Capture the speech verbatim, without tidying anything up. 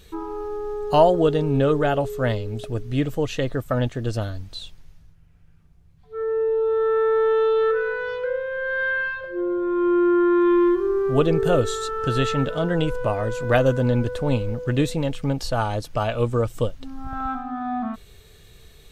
All wooden, no-rattle frames with beautiful shaker furniture designs. Wooden posts positioned underneath bars rather than in between, reducing instrument size by over a foot.